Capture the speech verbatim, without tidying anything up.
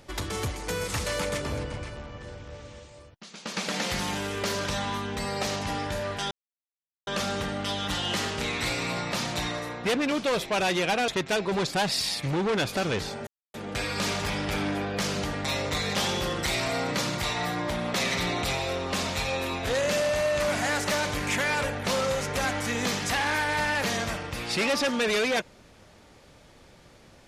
Diez minutos para llegar a... ¿Qué tal? ¿Cómo estás? Muy buenas tardes. Sigues en Mediodía